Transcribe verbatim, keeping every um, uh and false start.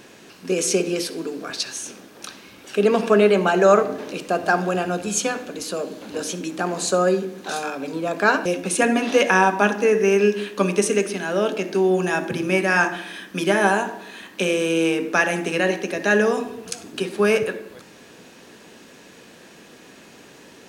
de series uruguayas. Queremos poner en valor esta tan buena noticia, por eso los invitamos hoy a venir acá. Especialmente a parte del comité seleccionador que tuvo una primera mirada eh, para integrar este catálogo, que fue